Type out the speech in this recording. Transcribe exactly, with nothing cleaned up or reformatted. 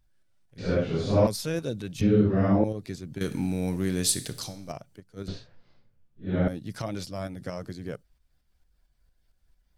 et cetera. So I'll say that the judo groundwork is a bit more realistic to combat because, you know, you can't just lie in the guard because you get